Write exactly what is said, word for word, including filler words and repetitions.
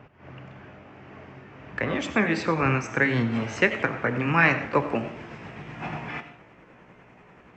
Конечно, веселое настроение. Сектор поднимает току.